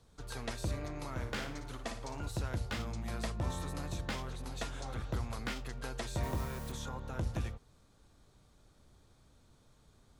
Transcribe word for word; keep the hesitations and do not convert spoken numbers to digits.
Темно-синий маяками вдруг наполнился огнем. Я забыл, что значит боль, значит боль. Только момент, когда твой силуэт ушел так далеко.